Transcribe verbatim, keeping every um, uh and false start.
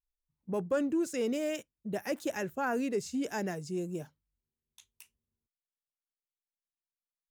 babban dutse ne da ake alfahari da shi a Najeriya.